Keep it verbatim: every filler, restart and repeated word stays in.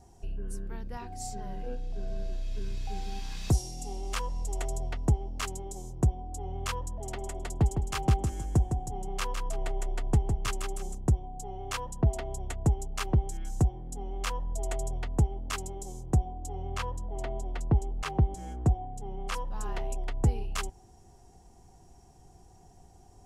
Production.